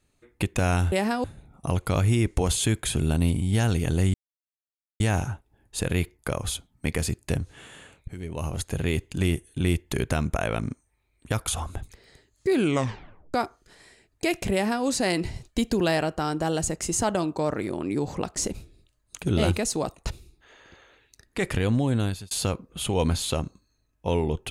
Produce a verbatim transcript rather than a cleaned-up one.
Tää alkaa hiipua syksyllä, niin jäljelle jää se rikkaus, mikä sitten hyvin vahvasti liittyy tämän päivän jaksoomme. Kyllä. Kekriähän usein tituleerataan tällaiseksi sadonkorjuun juhlaksi. Kyllä. Eikä suotta. Kekri on muinaisessa Suomessa ollut